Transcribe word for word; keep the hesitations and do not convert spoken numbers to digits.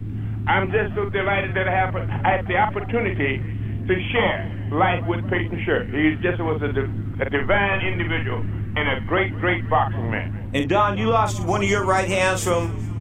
I'm just so delighted that I have I had the opportunity to share life with Peyton Sher. He just was a, a divine individual and a great, great boxing man. And Don, you lost one of your right hands from